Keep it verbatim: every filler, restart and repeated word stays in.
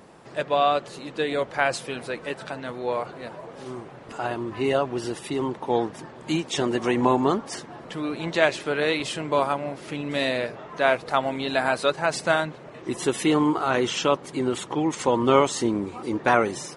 About either your past films, like Être un avoir, yeah. Mm. I'm here with a film called Each and Every Moment. تو این جشنواره ایشون با همون فیلم در تمامی لحظات هستند. It's a film I shot in a school for nursing in Paris.